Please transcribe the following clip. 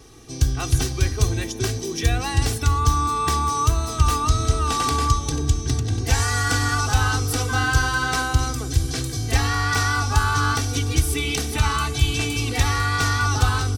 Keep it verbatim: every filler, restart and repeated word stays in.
A v zubech ohneš trubku železnou. Dávám, co mám, dávám ti tisíc přání, dávám